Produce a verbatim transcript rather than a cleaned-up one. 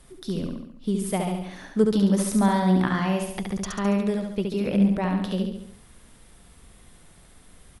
Thank you, he said, looking with smiling eyes at the tired little figure in the brown cape.